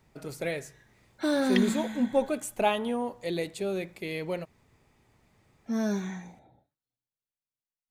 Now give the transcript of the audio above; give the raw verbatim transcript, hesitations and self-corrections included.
Otros tres. Se me hizo un poco extraño el hecho de que, bueno,